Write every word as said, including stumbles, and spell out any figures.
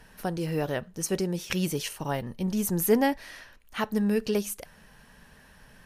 von dir höre. Das würde mich riesig freuen. In diesem Sinne, hab eine möglichst